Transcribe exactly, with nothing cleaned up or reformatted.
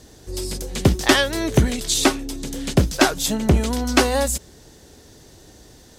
and preach about your new mess.